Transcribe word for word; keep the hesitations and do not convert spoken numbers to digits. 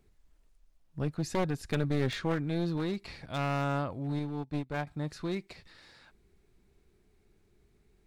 like we said, it's going to be a short news week. Uh, we will be back next week.